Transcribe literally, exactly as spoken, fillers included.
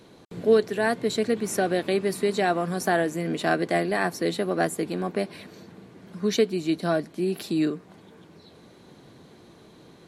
قدرت به شکل بی‌سابقه‌ای به سوی جوانها سرازیر می‌شود به دلیل افزایش وابستگی ما به هوش دیجیتال دی کیو.